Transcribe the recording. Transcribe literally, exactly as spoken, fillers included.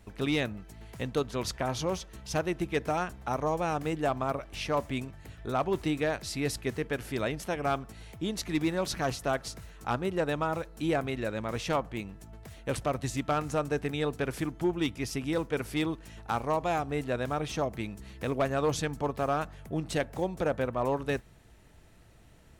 El client. En tots els casos, s'ha d'etiquetar arroba amellamar shopping la botiga si és que té perfil a Instagram, inscrivint els hashtags Amella de Mar i Amella de Mar Shopping. Els participants han de tenir el perfil públic i seguir el perfil arroba Amella de Mar Shopping. El guanyador s'emportarà un xec compra per valor de